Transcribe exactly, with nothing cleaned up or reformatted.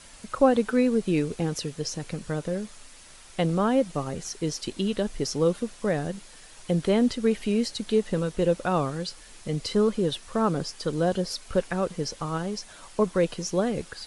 "I quite agree with you," answered the second brother, "and my advice is to eat up his loaf of bread, and then to refuse to give him a bit of ours until he has promised to let us put out his eyes or break his legs."